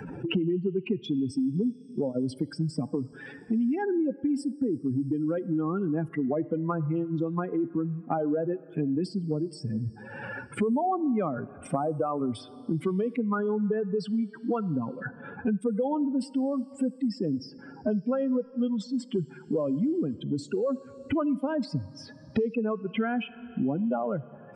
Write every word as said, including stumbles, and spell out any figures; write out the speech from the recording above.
came into the kitchen this evening while I was fixing supper, and he handed me a piece of paper he'd been writing on, and after wiping my hands on my apron, I read it, and this is what it said. For mowing the yard, five dollars, and for making my own bed this week, one dollar, and for going to the store, fifty cents, and playing with little sister while you went to the store, twenty-five cents, taking out the trash, one dollar.